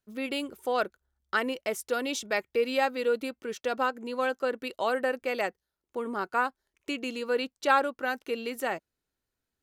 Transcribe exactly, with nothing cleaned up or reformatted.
Weeding fork आनी Astonish bacteria विरोधी पृष्ठभाग निवळ करपी ऑर्डर केल्यात पूण म्हाका ती डिलिव्हरी चार उपरांत केल्ली जाय.